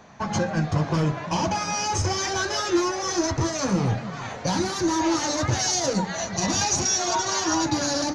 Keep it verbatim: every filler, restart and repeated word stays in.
Ntokoi. Oba say na na wa pe. Ya na na wa pe. Oba say na wa de.